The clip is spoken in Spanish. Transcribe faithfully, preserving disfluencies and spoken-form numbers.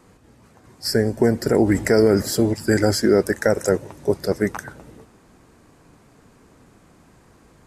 Se encuentra ubicado al sur de la ciudad de Cartago, Costa Rica.